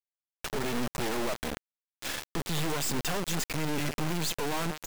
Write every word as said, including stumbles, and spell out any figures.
toward a nuclear weapon. But the U S intelligence community believes Iran